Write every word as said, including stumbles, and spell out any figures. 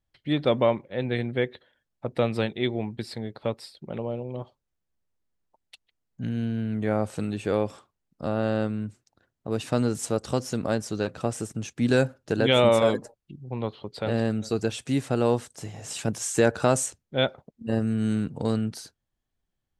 gespielt, aber am Ende hinweg hat dann sein Ego ein bisschen gekratzt, meiner Meinung nach. Mm, ja, finde ich auch. Ähm, aber ich fand, es war trotzdem eins so der krassesten Spiele der letzten Ja, Zeit. hundert Prozent. Ähm, so der Spielverlauf, ich fand es sehr krass. Ja, Ähm, und